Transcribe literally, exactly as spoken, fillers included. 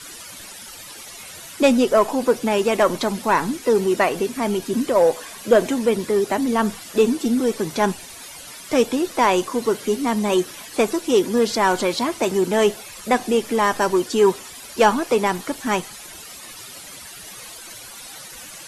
Nền nhiệt ở khu vực này dao động trong khoảng từ mười bảy đến hai mươi chín độ, độ ẩm trung bình từ tám mươi lăm đến chín mươi phần trăm. Thời tiết tại khu vực phía Nam này sẽ xuất hiện mưa rào rải rác tại nhiều nơi, đặc biệt là vào buổi chiều, gió Tây Nam cấp hai.